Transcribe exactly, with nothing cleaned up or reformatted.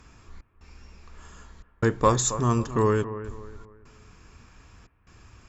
байпас на андроид